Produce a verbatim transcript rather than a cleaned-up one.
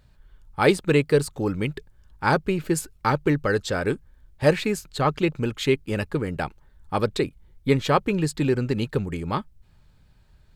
Ice breakers cool mint, ஆப்பி ஃபிஸ் apple பழச்சாறு, Hershey's chocolate milk shake எனக்கு வேண்டாம், அவற்றை என் ஷாப்பிங் லிஸ்டிலிருந்து நீக்க முடியுமா?